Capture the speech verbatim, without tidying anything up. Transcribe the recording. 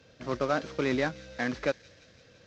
photo का इसको ले लिया एंड उसका